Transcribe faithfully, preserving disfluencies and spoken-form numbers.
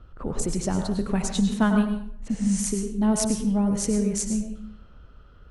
Of course it is out of the question, Fanny, said Missie, now speaking rather seriously.